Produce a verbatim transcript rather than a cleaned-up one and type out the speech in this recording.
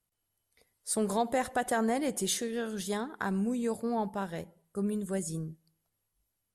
Son grand-père paternel était chirurgien à Mouilleron-en-Parais, commune voisine.